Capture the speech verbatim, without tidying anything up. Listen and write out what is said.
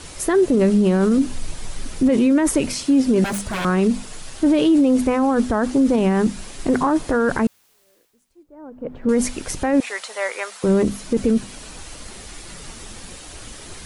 something of him, but you must excuse me this time, for the evenings now are dark and damp, and Arthur, I fear, is too delicate to risk exposure to their influence with him.